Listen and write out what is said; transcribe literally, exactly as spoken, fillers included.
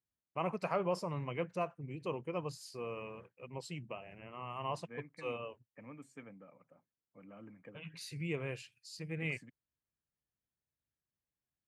فانا كنت حابب اصلا المجال بتاع الكمبيوتر وكده، بس آه، النصيب بقى يعني انا انا اصلا ده كنت يمكن كان ويندوز سبعة بقى وقتها، ولا اقل من كده؟ اكس بي يا باشا، سبعة ايه. اكس بي.